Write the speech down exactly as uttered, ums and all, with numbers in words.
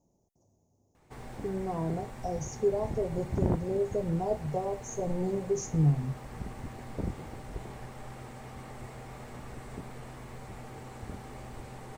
Il nome è ispirato al detto inglese Mad Dogs and Englishmen.